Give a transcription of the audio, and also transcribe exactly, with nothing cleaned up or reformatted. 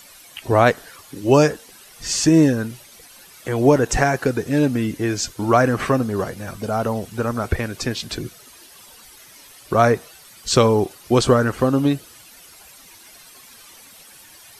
right? What sin and what attack of the enemy is right in front of me right now that I don't, that I'm not paying attention to, right? So what's right in front of me?